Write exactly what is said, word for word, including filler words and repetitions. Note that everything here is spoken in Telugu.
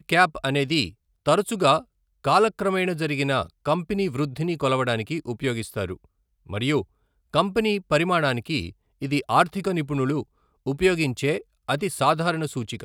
క్యాప్ అనేది తరచుగా కాలక్రమేణా జరిగిన కంపెనీ వృద్ధిని కొలవడానికి ఉపయోగిస్తారు మరియు కంపెనీ పరిమాణానికి ఇది ఆర్థిక నిపుణులు ఉపయోగించే అతి సాధారణ సూచిక.